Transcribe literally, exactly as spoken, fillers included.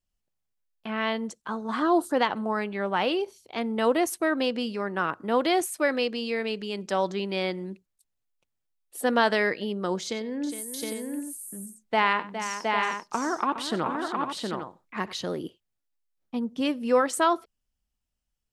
and allow for that more in your life, and notice where maybe you're not. Notice where maybe you're maybe indulging in some other emotions that, that, that are optional, are optional, actually. And give yourself